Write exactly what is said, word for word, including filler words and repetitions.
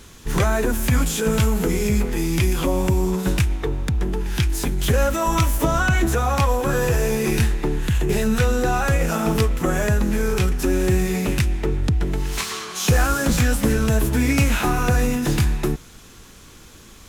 Brighter future we behold. Together we'll find our way in the light of a brand new day. Challenges we left behind.